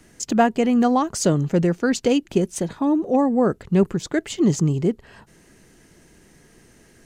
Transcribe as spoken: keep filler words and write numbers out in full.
It's about getting naloxone for their first aid kits at home or work. No prescription is needed.